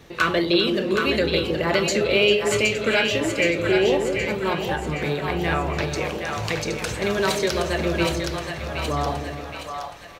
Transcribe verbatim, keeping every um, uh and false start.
Amelie, the movie, they're making that into a stage production. Very cool. I love that movie. I know, I do. I do. Anyone else here love that movie? Love.